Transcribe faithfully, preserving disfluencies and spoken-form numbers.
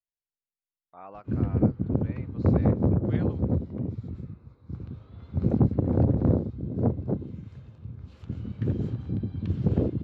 Fala, cara, tudo bem? E você? Tranquilo?